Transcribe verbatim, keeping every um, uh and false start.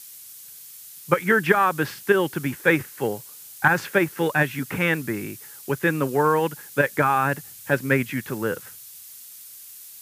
But your job is still to be faithful, as faithful as you can be within the world that God has made you to live.